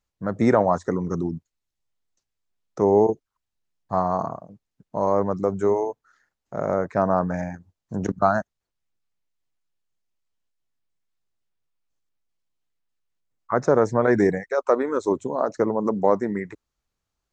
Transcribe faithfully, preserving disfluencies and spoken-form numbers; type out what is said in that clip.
मैं पी रहा हूँ आजकल उनका दूध। तो हाँ। और मतलब जो अ, क्या नाम है, जो गाय। अच्छा, रसमलाई दे रहे हैं क्या? तभी मैं सोचूं आजकल मतलब बहुत ही मीठी।